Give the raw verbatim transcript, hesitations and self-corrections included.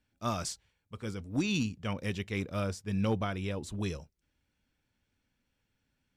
us, because if we don't educate us, then nobody else will.